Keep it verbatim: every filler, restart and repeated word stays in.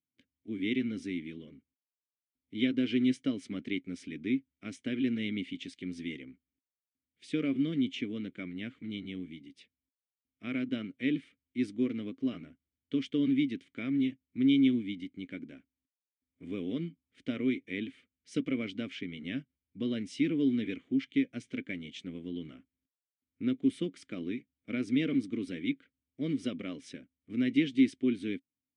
— уверенно заявил он. Я даже не стал смотреть на следы, оставленные мифическим зверем. Все равно ничего на камнях мне не увидеть. Арадан — эльф из горного клана. То, что он видит в камне, мне не увидеть никогда. Веон, второй эльф, сопровождавший меня, балансировал на верхушке остроконечного валуна. На кусок скалы, размером с грузовик, он взобрался, в надежде, используя